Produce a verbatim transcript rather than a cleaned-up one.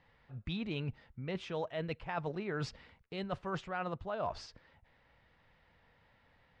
beating Mitchell and the Cavaliers in the first round of the playoffs.